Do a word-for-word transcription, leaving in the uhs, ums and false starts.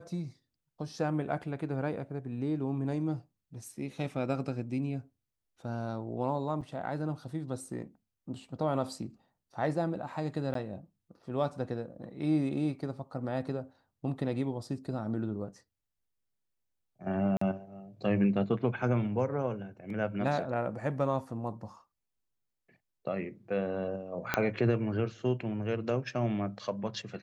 دلوقتي اخش اعمل اكله كده رايقه كده بالليل وامي نايمه، بس ايه خايفه ادغدغ الدنيا. ف والله مش عايز انام خفيف، بس مش مطوع نفسي. فعايز اعمل حاجه كده رايقه في الوقت ده كده. ايه ايه كده فكر معايا كده، ممكن اجيبه بسيط كده اعمله دلوقتي. آه طيب انت هتطلب حاجة من بره ولا هتعملها لا بنفسك؟ لا لا، بحب انا اقف في المطبخ. طيب آه وحاجة كده من غير صوت ومن غير دوشة وما تخبطش في